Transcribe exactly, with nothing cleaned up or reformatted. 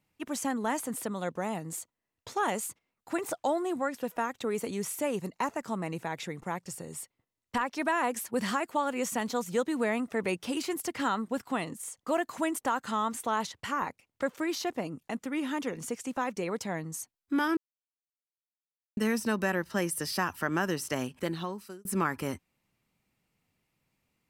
percent less than similar brands. Plus, Quince only works with factories that use safe and ethical manufacturing practices. Pack your bags with high-quality essentials you'll be wearing for vacations to come with Quince. Go to quince.com slash pack for free shipping and three sixty-five day returns. Mom, there's no better place to shop for Mother's Day than Whole Foods Market.